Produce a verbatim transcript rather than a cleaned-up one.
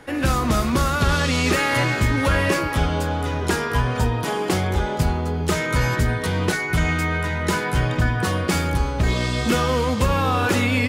And all my money that went. Nobody